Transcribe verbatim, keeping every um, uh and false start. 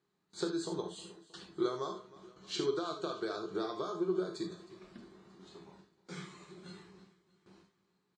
sa descendance. Lama, sheoda'ata ve'ava ve'lo be'atid.